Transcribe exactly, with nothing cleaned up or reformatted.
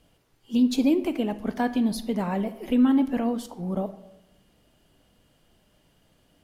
L'incidente che l'ha portato in ospedale rimane però oscuro.